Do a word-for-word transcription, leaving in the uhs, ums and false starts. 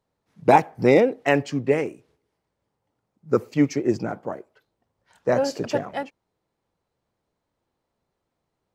Back then and today, the future is not bright. That's but, the challenge. But,